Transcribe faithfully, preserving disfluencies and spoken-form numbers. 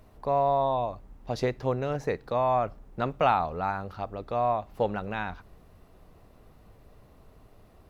ก็พอเช็ดโทนเนอร์เสร็จก็น้ำเปล่าล้างครับแล้วก็โฟมล้างหน้าครับ